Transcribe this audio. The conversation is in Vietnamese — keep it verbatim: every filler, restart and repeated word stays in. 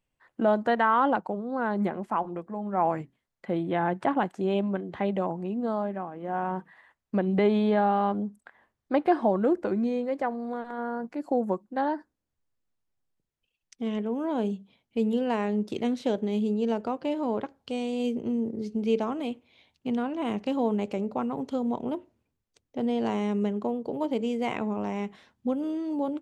Lên tới đó là cũng à, nhận phòng được luôn rồi. Thì à, chắc là chị em mình thay đồ nghỉ ngơi rồi à, mình đi à, mấy cái hồ nước tự nhiên ở trong à, cái khu vực đó. À đúng rồi, hình như là chị đang search này, hình như là có cái hồ Đắc Kê ừ, gì đó này. Nghe nói là cái hồ này cảnh quan nó cũng thơ mộng lắm. Cho nên là mình cũng cũng có thể đi dạo hoặc là muốn muốn